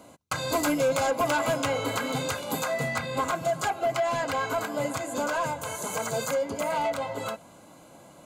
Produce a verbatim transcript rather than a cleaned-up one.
ومن أبو محمد محمد زمدانا الله يزيد صلاة محمد زيانا